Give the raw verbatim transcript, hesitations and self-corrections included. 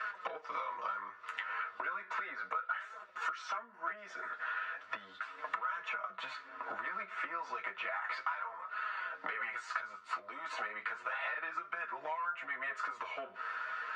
both of them I'm really pleased, but I, for some reason, the Bradshaw just really feels like a Jax. I don't, maybe it's because it's loose, maybe because the head is a bit large, maybe it's because the whole